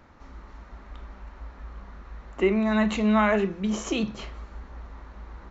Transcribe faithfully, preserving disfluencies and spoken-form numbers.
ты меня начинаешь бесить